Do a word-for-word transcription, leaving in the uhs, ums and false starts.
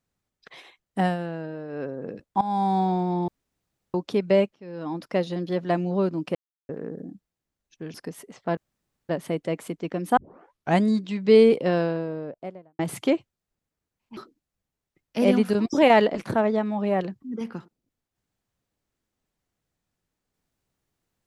Heu, en au Québec, heu, en tout cas Geneviève Lamoureux, donc elle, heu, je ce que c'est c'est pas bah, ça a été accepté comme ça. Annie Dubé, heu, elle, elle a masqué. Elle est Elle en est de France? Montréal, elle travaille à Montréal. D'accord.